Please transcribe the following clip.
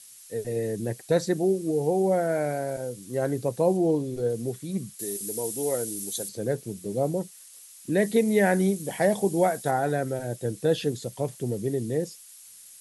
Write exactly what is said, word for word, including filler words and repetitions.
آه، نكتسبه، وهو يعني تطور مفيد لموضوع المسلسلات والدراما. لكن يعني هياخد وقت على ما تنتشر ثقافته ما بين الناس.